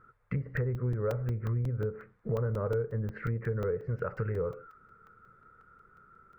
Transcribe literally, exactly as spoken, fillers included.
These pedigree roughly agree with one another in the three generations after Leod.